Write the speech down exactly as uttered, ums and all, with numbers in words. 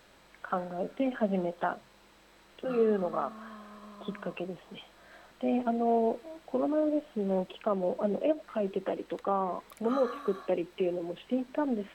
考えて始めたというのがきっかけですね。であのコロナウイルスの期間もあの絵を描いてたりとか物を作ったりっていうのもしていたんです